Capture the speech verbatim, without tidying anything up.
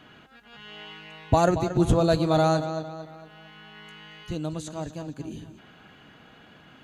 पार्वती पूछवा लगी महाराज ते नमस्कार क्या न करिए।